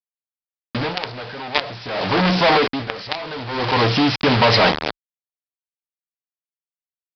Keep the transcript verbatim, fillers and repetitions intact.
Не можна керуватися вимислами і державним великоросійським бажанням.